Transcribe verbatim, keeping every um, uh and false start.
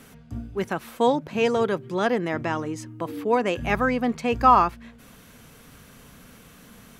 With a full payload of blood in their bellies before they ever even take off,